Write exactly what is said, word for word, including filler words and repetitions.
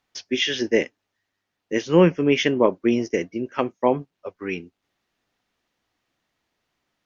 suspicious that there is no information about brains that didn't come from a brain.